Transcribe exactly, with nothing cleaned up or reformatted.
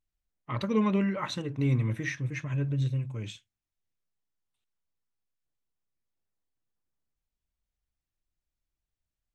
اعتقد هما دول احسن اتنين، مفيش مفيش محلات بيتزا تاني كويسه.